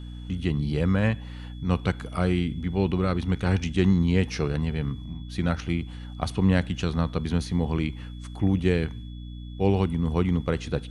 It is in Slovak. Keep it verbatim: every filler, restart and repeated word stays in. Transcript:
deň jeme, no tak aj by bolo dobré, aby sme každý deň niečo, ja neviem, si našli aspoň nejaký čas na to, aby sme si mohli v kľude pol hodinu, hodinu prečítať